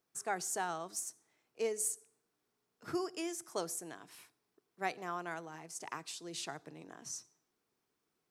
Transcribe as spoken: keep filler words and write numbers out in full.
ask ourselves is, who is close enough right now in our lives to actually sharpening us?